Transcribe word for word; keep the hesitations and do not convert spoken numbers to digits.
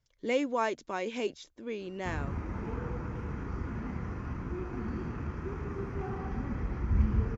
Lay white by H three now.